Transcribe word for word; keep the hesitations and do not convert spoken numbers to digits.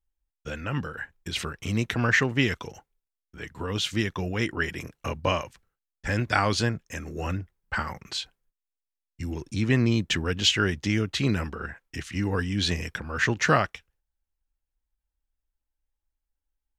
The number is for any commercial vehicle with a gross vehicle weight rating above ten thousand one pounds. You will even need to register a D O T number if you are using a commercial truck